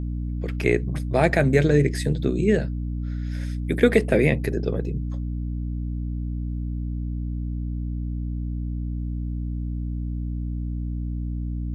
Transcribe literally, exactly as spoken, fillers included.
porque va a cambiar la dirección de tu vida. Yo creo que está bien que te tome tiempo.